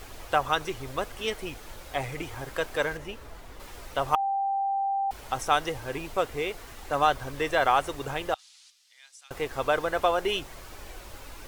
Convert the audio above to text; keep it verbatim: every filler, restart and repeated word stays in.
तव्हांजी हिम्मत कीअं थी अहिड़ी हरकत करण जी? तव्हां असांजे हरीफ़ खे तव्हां धंधे जा राज़ ॿुधाईंदा ऐं असांखे ख़बर बि न पवंदी।